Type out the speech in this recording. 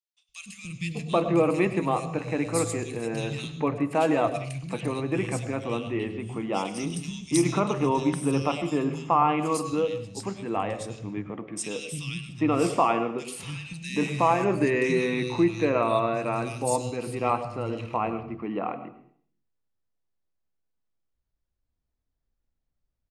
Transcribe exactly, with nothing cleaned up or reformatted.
Non particolarmente, ma perché ricordo che eh, su Sport Italia facevano vedere il campionato olandese in quegli anni. E io ricordo che avevo visto delle partite del Feyenoord, o forse dell'Ajax, adesso non mi ricordo più se... Sì, no, del Feyenoord. Del Feyenoord e Quit era, era il bomber di razza del Feyenoord di quegli anni.